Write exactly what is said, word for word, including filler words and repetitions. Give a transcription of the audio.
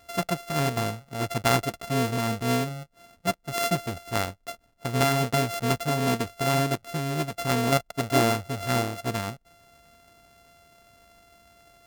Let the fibre which about it cleave my being, let the secrecy of my base metal may destroy the key that can unlock the door he holds without.